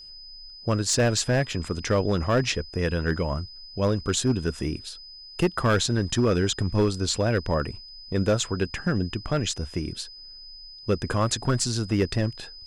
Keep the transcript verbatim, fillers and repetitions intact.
wanted satisfaction for the trouble and hardship they had undergone while in pursuit of the thieves. Kit Carson and two others composed this latter party, and thus were determined to punish the thieves, let the consequences of the attempt